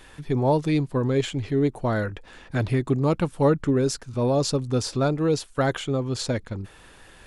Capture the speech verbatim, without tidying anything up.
gave him all the information he required, and he could not afford to risk the loss of the slenderest fraction of a second.